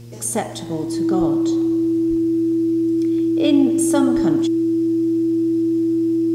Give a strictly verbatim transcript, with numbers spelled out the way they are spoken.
acceptable to God. In some countries,